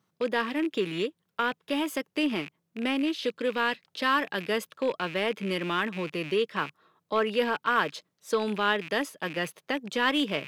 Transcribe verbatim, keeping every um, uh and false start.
उदाहरण के लिए, आप कह सकते हैं, मैंने शुक्रवार चार अगस्त को अवैध निर्माण होते देखा और यह आज, सोमवार दस अगस्त तक जारी है।